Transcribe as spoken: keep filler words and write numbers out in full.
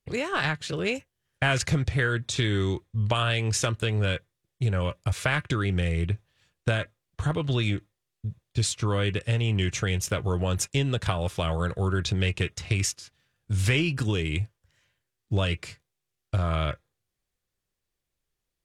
Yeah, actually. As compared to buying something that, you know, a factory made that probably destroyed any nutrients that were once in the cauliflower in order to make it taste vaguely like uh,